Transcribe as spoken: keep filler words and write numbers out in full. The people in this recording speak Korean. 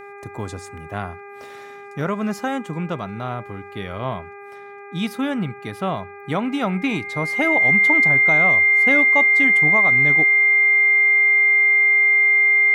듣고 오셨습니다. 여러분의 사연 조금 더 만나볼게요. 이소연님께서 영디 영디 저 새우 엄청 잘 까요. 새우 껍질 조각 안 내고